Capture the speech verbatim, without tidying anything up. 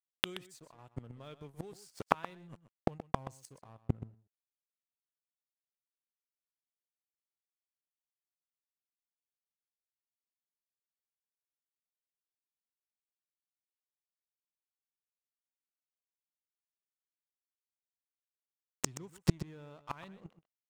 durchzuatmen, mal bewusst ein- und auszuatmen. Die Luft, die wir ein- und